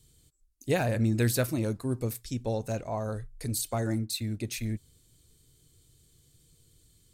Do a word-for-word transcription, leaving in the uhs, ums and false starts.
Yeah, I mean, there's definitely a group of people that are conspiring to get you